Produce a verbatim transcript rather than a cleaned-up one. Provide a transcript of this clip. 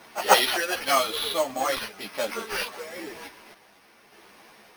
Yeah, you sure that? No, it's so moist because it's